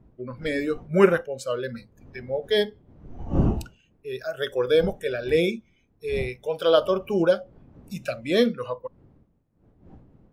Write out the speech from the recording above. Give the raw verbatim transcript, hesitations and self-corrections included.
unos medios muy responsablemente. De modo que eh, recordemos que la ley eh, contra la tortura y también los acuerdos